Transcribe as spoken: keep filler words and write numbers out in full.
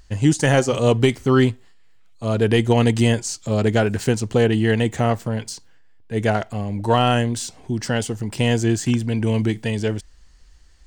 And Houston has a, a big three uh, that they going against. Uh, they got a defensive player of the year in their conference. They got um, Grimes, who transferred from Kansas. He's been doing big things ever since.